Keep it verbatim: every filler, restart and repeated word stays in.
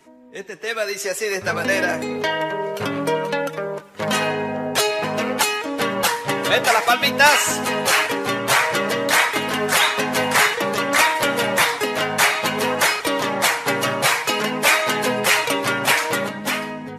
Este tema dice así, de esta manera. Meta las palmitas.